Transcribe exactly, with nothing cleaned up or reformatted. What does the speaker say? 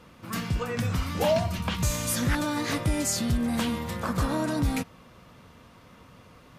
空は果てしない心の